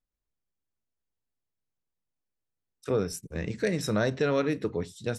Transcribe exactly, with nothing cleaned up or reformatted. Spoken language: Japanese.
そうですね。いかにその相手の悪いところを引き出